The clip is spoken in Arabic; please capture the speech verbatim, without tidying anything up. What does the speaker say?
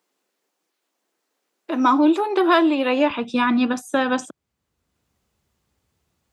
ما هو اللون ده بقى اللي يريّحِك يعني بس بس